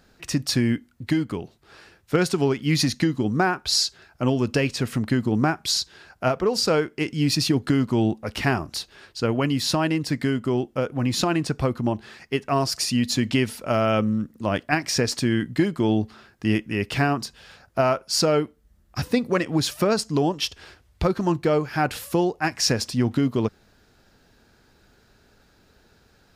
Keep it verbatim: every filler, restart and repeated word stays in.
To Google. First of all, it uses Google Maps and all the data from Google Maps, uh, but also it uses your Google account. So when you sign into Google, uh, when you sign into Pokemon, it asks you to give um, like access to Google, the the account. Uh, so I think when it was first launched, Pokemon Go had full access to your Google account.